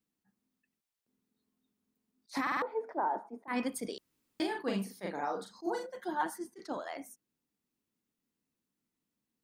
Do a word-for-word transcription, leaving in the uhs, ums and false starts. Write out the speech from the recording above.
Chad and his class decided today they are going to figure out who in the class is the tallest.